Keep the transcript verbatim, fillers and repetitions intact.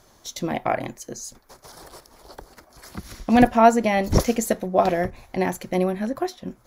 to my audiences. I'm going to pause again, take a sip of water, and ask if anyone has a question.